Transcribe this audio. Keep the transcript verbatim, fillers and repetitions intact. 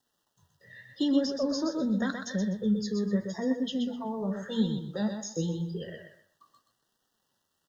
He was also inducted into the Television Hall of Fame that same year.